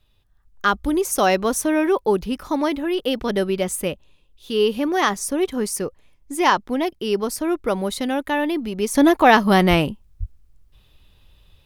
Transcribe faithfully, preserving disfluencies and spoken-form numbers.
আপুনি ছয় বছৰৰো অধিক সময় ধৰি এই পদবীত আছে, সেয়েহে মই আচৰিত হৈছো যে আপোনাক এইবছৰো প্ৰমোশ্যনৰ কাৰণে বিবেচনা কৰা হোৱা নাই।